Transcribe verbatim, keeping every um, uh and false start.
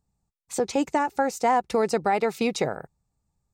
So take that first step towards a brighter future.